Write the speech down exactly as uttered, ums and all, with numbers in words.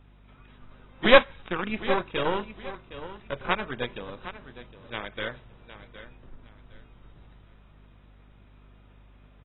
We have thirty-four kills? That's kind of ridiculous. Kind of ridiculous. Not right there.